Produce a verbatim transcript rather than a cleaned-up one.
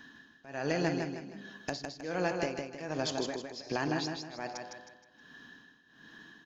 Paral·lelament, es millora la tècnica de les cobertes planes d'excavat.